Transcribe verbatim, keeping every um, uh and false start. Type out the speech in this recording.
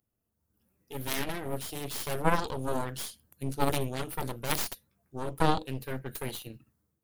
Ivana received several awards, including one for the Best Vocal Interpretation.